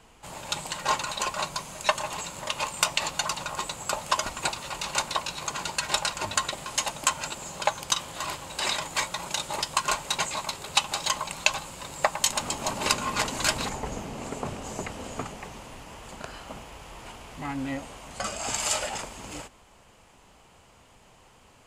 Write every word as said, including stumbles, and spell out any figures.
慢了。